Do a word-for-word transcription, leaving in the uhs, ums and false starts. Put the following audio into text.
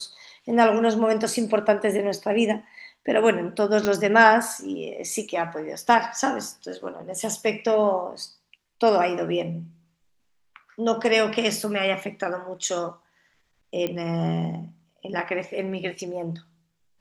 en algunos momentos importantes de nuestra vida, pero bueno, en todos los demás y, eh, sí que ha podido estar, ¿sabes? Entonces, bueno, en ese aspecto todo ha ido bien. No creo que eso me haya afectado mucho en, eh, en, la cre- en mi crecimiento.